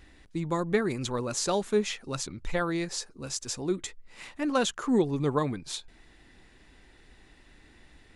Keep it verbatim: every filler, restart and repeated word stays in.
The barbarians were less selfish, less imperious, less dissolute, and less cruel than the Romans.